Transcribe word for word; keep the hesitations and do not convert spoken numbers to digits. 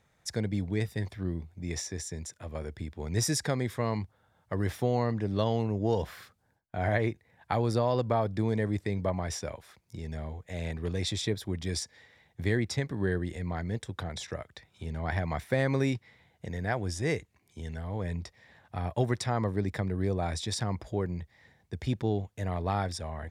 It's going to be with and through the assistance of other people. And this is coming from a reformed lone wolf, all right? I was all about doing everything by myself, you know, and relationships were just very temporary in my mental construct. You know, I had my family, and then that was it, you know, and uh, over time, I've really come to realize just how important the people in our lives are.